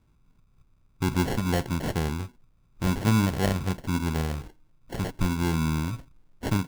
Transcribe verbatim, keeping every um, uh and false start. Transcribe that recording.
Au-dessus de la console, un grand miroir rectanglulaire, surposé au mur,